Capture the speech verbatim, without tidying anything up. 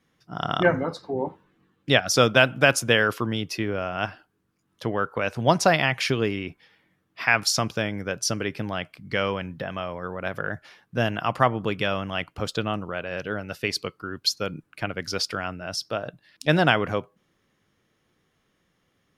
Um, yeah, that's cool. Yeah, so that that's there for me to uh, to work with. Once I actually have something that somebody can like go and demo or whatever, then I'll probably go and like post it on Reddit or in the Facebook groups that kind of exist around this. But and then I would hope